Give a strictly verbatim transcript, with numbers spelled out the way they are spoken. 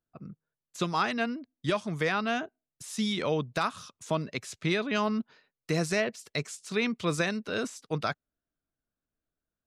haben. Zum einen Jochen Werner, C E O Dach von Experion, der selbst extrem präsent ist und